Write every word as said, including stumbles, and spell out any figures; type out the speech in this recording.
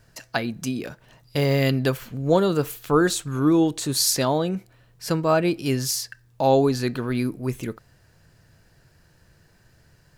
idea. And the, one of the first rule to selling somebody is always agree with your